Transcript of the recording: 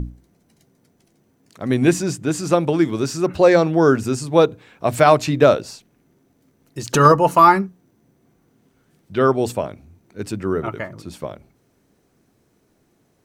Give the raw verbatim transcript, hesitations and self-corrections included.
I mean, this is this is unbelievable. This is a play on words. This is what a Fauci does. Is durable fine? Durable's fine. It's a derivative. Okay. It's just fine.